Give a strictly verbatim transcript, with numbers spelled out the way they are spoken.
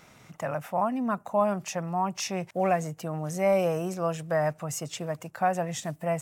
telefonima kojom će moći ulaziti u muzeje, izložbe, posjećivati kazališne predstave,